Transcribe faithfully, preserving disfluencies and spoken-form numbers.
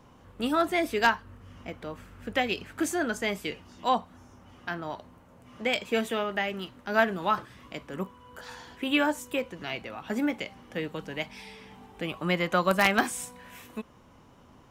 日本選手が、えっと、ふたり、複数の選手を、あの、で、表彰台に上がるのは、えっと、フィギュアスケート内では初めてということで、本当におめでとうございます。